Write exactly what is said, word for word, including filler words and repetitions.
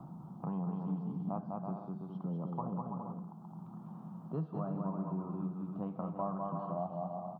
I mean, it's easy. That's, that's just straight up plain. This way, what we do is we take our barbecue sauce